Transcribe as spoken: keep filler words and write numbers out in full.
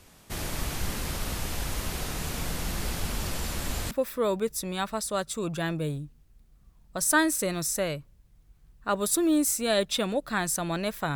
foforo obetumi afa so ache odwan bayi osanse no se abosomi nsia atwam wo kansamone fa